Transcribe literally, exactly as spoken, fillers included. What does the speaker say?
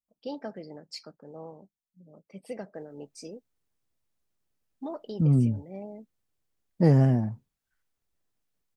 銀閣寺の近くの哲学の道もいいですようん。ね。ええ。